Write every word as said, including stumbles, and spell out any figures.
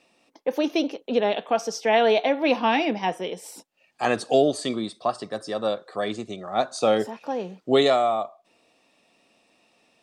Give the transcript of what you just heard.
If we think, you know, across Australia, every home has this. And it's all single-use plastic. That's the other crazy thing, right? So exactly. we are